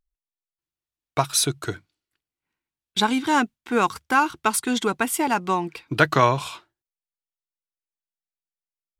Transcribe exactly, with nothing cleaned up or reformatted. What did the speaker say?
Parce que. J'arriverai un peu en retard parce que je dois passer à la banque. D'accord.